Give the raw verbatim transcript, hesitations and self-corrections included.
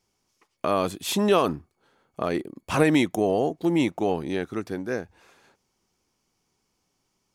아, 신년 아, 바람이 있고 꿈이 있고 예 그럴 텐데